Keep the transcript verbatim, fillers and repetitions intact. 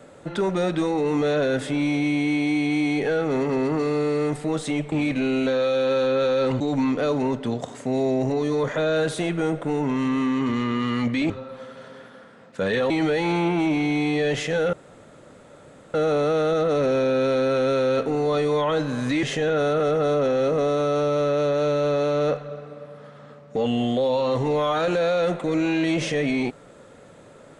تبدوا ما في أنفسكم الله أو تخفوه يحاسبكم به فيغفر من يشاء ويعذب شاء والله على كل شيء